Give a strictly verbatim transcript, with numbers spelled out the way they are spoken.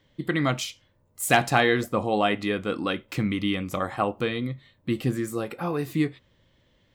he pretty much satires the whole idea that, like, comedians are helping, because he's like, oh, if you